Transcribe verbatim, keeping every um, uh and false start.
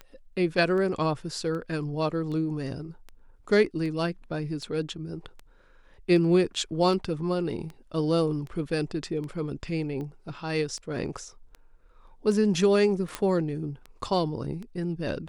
a veteran officer and Waterloo man, greatly liked by his regiment, in which want of money alone prevented him from attaining the highest ranks, was enjoying the forenoon calmly in bed.